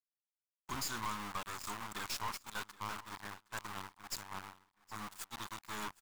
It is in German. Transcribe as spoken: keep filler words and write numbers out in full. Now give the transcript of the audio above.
Unzelmann war der Sohn der Schauspieler-Academy Unzelmann und Friederike